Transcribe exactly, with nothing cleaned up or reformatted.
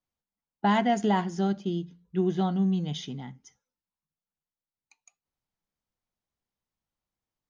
بعد از لحظاتی دوزانو می نشینند